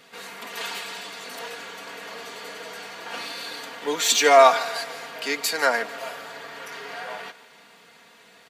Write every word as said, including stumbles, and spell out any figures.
Moose Jaw, gig tonight.